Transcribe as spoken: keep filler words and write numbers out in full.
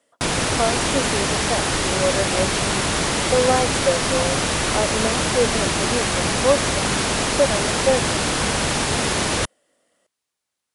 Cars proceed to set the order of motion. The lights, therefore, are not to have been produced on the fourth step, but on the third step.